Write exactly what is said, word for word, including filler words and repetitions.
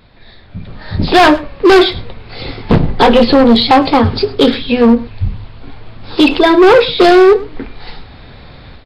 So, motion. I just want to shout out if you see slow motion.